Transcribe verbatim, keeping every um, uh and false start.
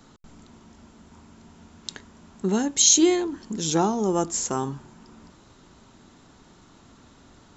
вообще жаловаться